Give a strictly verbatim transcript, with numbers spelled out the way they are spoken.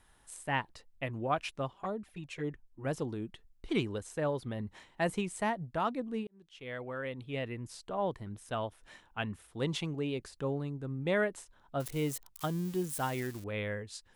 sat and watched the hard-featured, resolute, pitiless salesman as he sat doggedly in the chair wherein he had installed himself, unflinchingly extolling the merits of his undesired wares,